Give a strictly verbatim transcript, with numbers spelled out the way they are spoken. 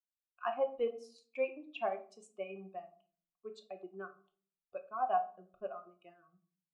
I had been straitly charged to stay in bed, which I did not, but got up and put on a gown.